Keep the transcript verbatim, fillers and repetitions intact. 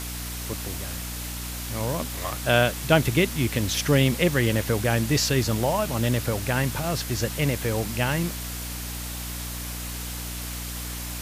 football game. All right. right. Uh, don't forget, you can stream every N F L game this season live on N F L Game Pass. Visit N F L Game